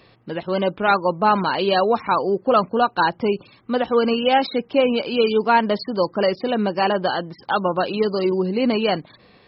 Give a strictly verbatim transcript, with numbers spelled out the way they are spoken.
madaxweyne Barack Obama ayaa waxa uu kulan kula qaatay madaxweynayaasha Kenya iyo Uganda sidoo kale isla magaalada Addis Ababa iyadoo ay wehelinayaan